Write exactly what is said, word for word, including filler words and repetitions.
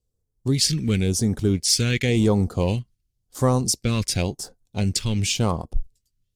Recent winners include Sergei Yonkor, Franz Bartelt, and Tom Sharp.